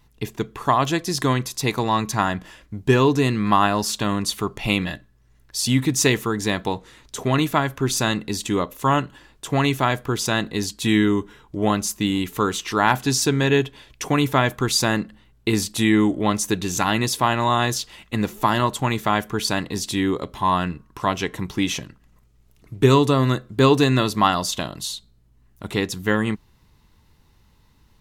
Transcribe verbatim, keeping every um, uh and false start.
If the project is going to take a long time, build in milestones for payment. So you could say, for example, twenty-five percent is due up front, twenty-five percent is due once the first draft is submitted, twenty-five percent is due once the design is finalized, and the final twenty-five percent is due upon project completion. Build on, build in those milestones. Okay, it's very important.